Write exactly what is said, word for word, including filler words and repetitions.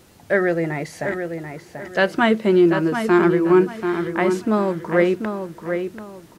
a really nice scent. A really nice scent. That's my opinion on this scent, everyone. I smell grape, grape,